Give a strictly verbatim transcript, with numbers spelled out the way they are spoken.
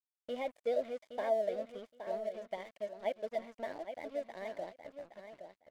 He had still his fowling teeth flung at his back, his pipe was in his mouth, and his eyeglass and his eyeglass.